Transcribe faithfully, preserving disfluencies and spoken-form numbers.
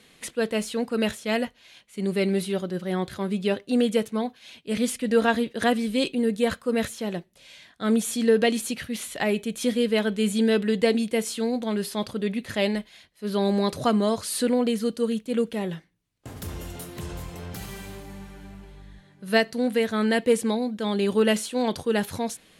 exploitation commerciale. Ces nouvelles mesures devraient entrer en vigueur immédiatement et risquent de raviver une guerre commerciale. Un missile balistique russe a été tiré vers des immeubles d'habitation dans le centre de l'Ukraine, faisant au moins trois morts selon les autorités locales. Va-t-on vers un apaisement dans les relations entre la France